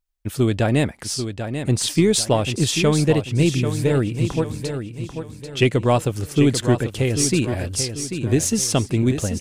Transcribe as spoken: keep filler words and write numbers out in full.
fluid dynamics. Fluid dynamics. And sphere slosh is showing that it may be very important. Jacob Roth of the Fluids Group at K S C adds, this is something we plan